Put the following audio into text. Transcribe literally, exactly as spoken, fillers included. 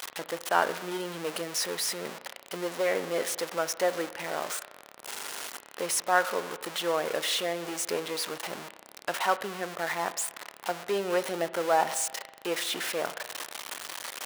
at the thought of meeting him again so soon, in the very midst of most deadly perils. They sparkled with the joy of sharing these dangers with him, of helping him perhaps, of being with him at the last, if she failed.